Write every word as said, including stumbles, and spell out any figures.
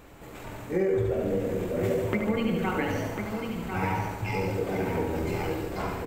Recording in progress. Recording in progress.